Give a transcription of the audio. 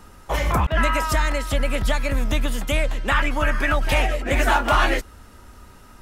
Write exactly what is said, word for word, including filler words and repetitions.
Niggas shining shit, niggas jacking if niggas was dead, Naughty would've been okay. Niggas not blind.